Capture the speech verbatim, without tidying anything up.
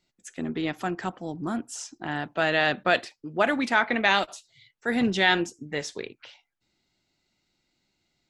it's going to be a fun couple of months. Uh, but uh, but what are we talking about for Hidden Gems this week?